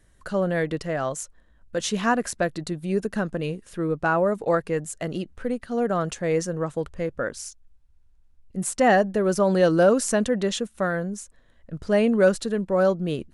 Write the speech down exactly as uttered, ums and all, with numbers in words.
culinary details, but she had expected to view the company through a bower of orchids and eat pretty colored entrees and ruffled papers. Instead, there was only a low center dish of ferns and plain roasted and broiled meat,